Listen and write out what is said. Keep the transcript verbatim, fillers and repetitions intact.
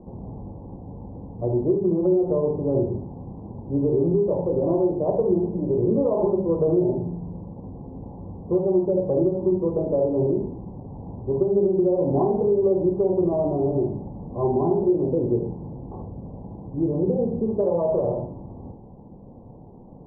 అది చేసి ఏమైనా కావచ్చు కానీ ఇది రెండు తప్ప ఎనభై శాతం నుంచి ఇది రెండు రాకుండా చూడడమే చూడడం అంటే పరిగెత్తుకుని చూడడం కాదు కానీ ఉపేంద్ర రెడ్డి గారు మానిటరింగ్లో వీక్ అవుతున్నామన్నాను. ఆ మానిటరింగ్ అంటే ఇదే. ఈ రెండు ఇచ్చిన తర్వాత